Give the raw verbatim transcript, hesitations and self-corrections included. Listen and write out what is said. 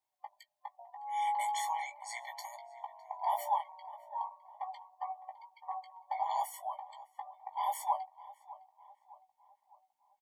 Entschuldigen Sie bitte. Afwan. Afwan. Afwan.